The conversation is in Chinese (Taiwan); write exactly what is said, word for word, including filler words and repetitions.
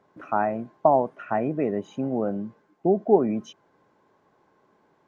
台报台北的新闻多过于